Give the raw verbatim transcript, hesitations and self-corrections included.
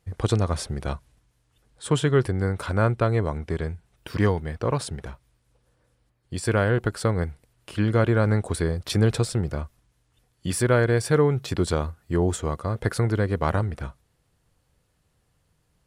퍼져나갔습니다. 소식을 듣는 가나안 땅의 왕들은 두려움에 떨었습니다. 이스라엘 백성은 길갈이라는 곳에 진을 쳤습니다. 이스라엘의 새로운 지도자 여호수아가 백성들에게 말합니다.